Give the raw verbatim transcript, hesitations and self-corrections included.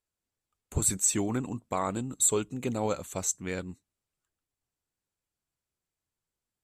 Positionen und Bahnen sollten genauer erfasst werden.